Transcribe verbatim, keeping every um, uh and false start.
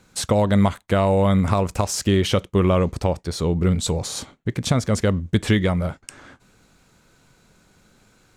skagenmacka och en halv taskig köttbullar och potatis och brunsås. Vilket känns ganska betryggande.